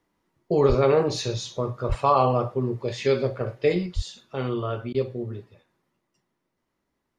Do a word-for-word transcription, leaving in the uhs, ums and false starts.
Ordenances pel que fa a la col·locació de cartells en la via pública.